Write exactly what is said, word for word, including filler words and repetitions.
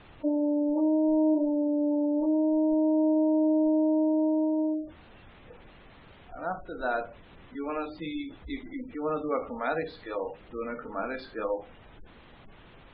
And after that, you want to see, if, if you want to do a chromatic scale, do an chromatic scale